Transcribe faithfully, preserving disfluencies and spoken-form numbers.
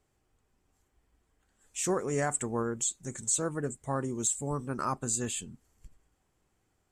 Shortly afterwards, the Conservative Party was formed in opposition.